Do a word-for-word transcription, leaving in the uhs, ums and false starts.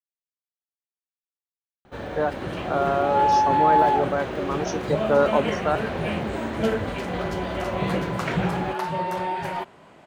একটা আহ, সময় লাগবে বা একটা মানসিক একটা অবস্থা।